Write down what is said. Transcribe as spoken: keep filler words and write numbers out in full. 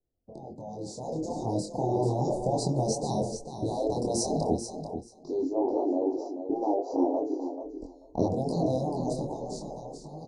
Agora sai do house com a maior força do staff. E ainda acrescentou que João Canel não fala de nada. A brincadeira começou com